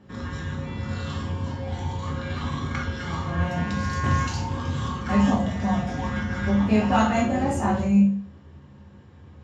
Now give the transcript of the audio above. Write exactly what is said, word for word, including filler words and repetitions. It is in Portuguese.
Aí, pronto, pronto. Porque eu estou até interessada em